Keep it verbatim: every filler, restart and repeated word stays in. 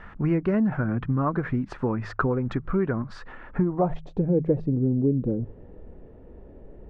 We again heard Marguerite's voice calling to Prudence, who rushed to her dressing-room window.